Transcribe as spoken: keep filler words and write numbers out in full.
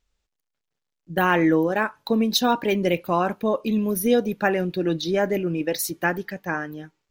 Da allora cominciò a prendere corpo il Museo di Paleontologia dell'Università di Catania.